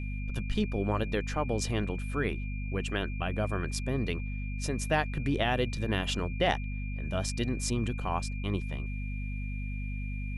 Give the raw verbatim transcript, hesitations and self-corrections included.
but the people wanted their troubles handled free, which meant by government spending, since that could be added to the national debt and thus didn't seem to cost anything.